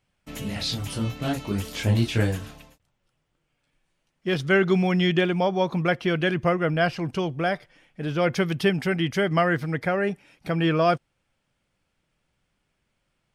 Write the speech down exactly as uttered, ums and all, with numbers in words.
National Talk Black with Trendy Trev. Yes, very good morning, you Daily Mob. Welcome back to your daily program, National Talk Black. It is I, Trevor Tim, Trendy Trev, Murray from the Curry, coming to you live